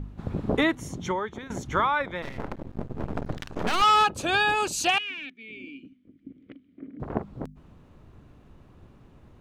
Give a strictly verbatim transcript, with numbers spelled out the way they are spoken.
It's George's Drive-In. Not too shabby.